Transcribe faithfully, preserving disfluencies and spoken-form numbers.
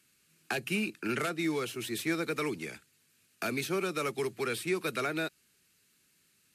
Aquí, Ràdio Associació de Catalunya, emissora de la Corporació Catalana